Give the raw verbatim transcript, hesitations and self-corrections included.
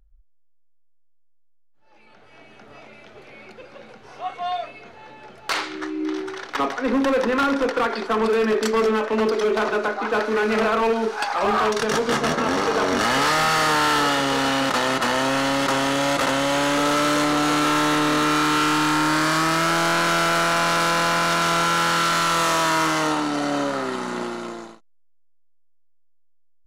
Na prvý nemám sa stratiť, samozrejme, tí boli naplno, pretože žiadna taktika tu na nehrá rolu a oni tam už nebudú sa snažiť teda písať.